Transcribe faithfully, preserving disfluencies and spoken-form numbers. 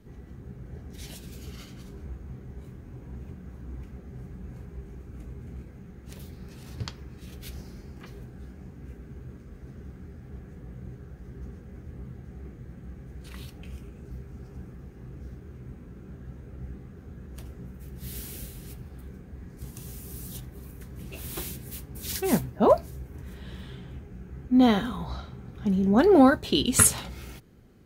There we go. Now, I need one more piece.